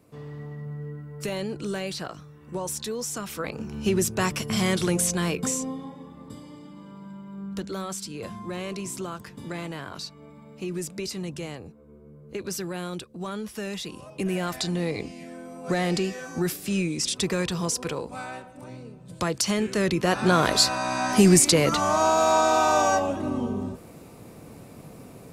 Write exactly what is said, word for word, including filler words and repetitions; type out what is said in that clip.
Then later, while still suffering, he was back handling snakes. But last year, Randy's luck ran out. He was bitten again. It was around one thirty in the afternoon. Randy refused to go to hospital. By ten thirty that night, he was dead.